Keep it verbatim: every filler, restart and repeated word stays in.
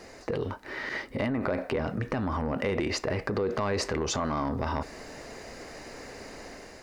taistella. Ja ennen kaikkea, mitä mä haluan edistää. Ehkä toi taistelusana on vähän